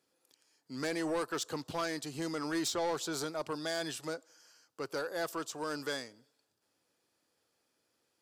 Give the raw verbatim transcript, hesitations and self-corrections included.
Many workers complained to human resources and upper management, but their efforts were in vain.